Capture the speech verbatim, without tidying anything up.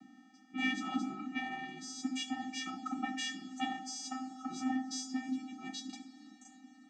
It has a substantial collection that some has overstated capacity.